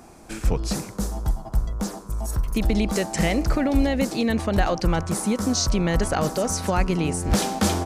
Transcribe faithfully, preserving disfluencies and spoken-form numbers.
Fuzzi. Die beliebte Trendkolumne wird Ihnen von der automatisierten Stimme des Autors vorgelesen.